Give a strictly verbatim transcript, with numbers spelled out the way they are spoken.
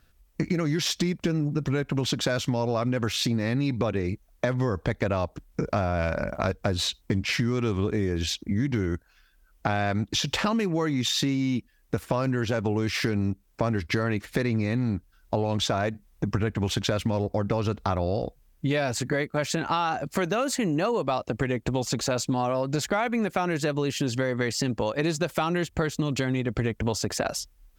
you know, you're steeped in the predictable success model. I've never seen anybody ever pick it up uh, as intuitively as you do. Um, so tell me where you see the founder's evolution, founder's journey fitting in alongside the predictable success model, or does it at all? Yeah, it's a great question. Uh, for those who know about the predictable success model, describing the founder's evolution is very, very simple. It is the founder's personal journey to predictable success.